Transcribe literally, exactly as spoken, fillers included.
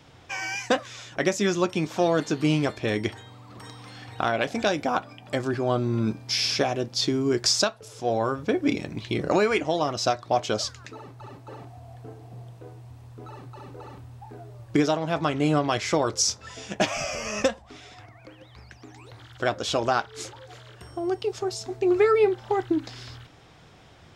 I guess he was looking forward to being a pig. Alright, I think I got everyone chatted to except for Vivian here. Oh, wait, wait, hold on a sec. Watch this. Because I don't have my name on my shorts. Forgot to show that. I'm looking for something very important.